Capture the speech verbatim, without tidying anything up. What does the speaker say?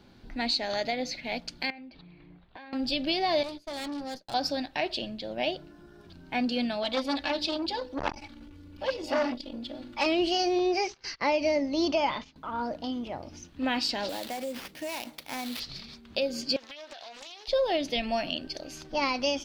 Mashallah, that is correct. And um, Jibril alayhi salam was also an archangel, right? And do you know what is an archangel? What is an archangel? Archangels are the leader of all angels. Mashallah, that is correct. And is Jibril the only angel, or is there more angels? Yeah, there's